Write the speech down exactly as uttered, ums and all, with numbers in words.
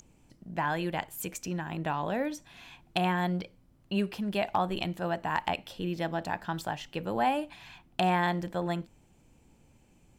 valued at sixty-nine dollars, and you can get all the info at that at katiedelblatt.com slash giveaway, and the link